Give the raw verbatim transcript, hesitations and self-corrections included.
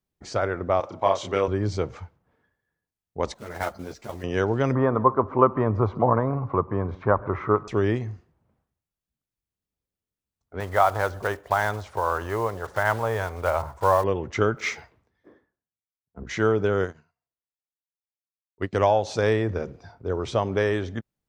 Excited about the possibilities of what's going to happen this coming year. We're going to be in the book of Philippians this morning, Philippians chapter three. I think God has great plans for you and your family and uh, for our little church. I'm sure there, we could all say that there were some days